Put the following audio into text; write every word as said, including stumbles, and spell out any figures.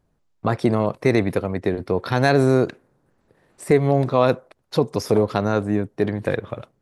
巻きのテレビとか見てると、必ず専門家はちょっとそれを必ず言ってるみたいだから。